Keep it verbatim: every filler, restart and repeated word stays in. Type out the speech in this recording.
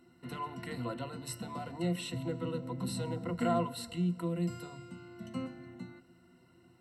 Ty louky hledali byste marně, všechny byly pokoseny pro královský koryto.